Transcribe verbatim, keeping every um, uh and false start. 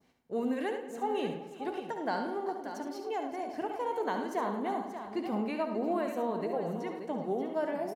오늘은 성일 이렇게 딱 나누는 것도 참 신기한데 그렇게라도 나누지 않으면 그 경계가 모호해서 내가 언제부터 무언가를 할